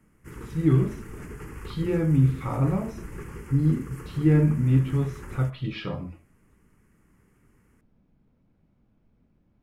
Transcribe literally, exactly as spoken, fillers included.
scius, kie mi falos, mi tien metus tapiŝon.